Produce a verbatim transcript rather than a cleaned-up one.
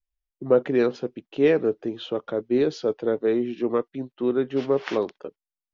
Uma criança pequena tem sua cabeça através de uma pintura de uma planta.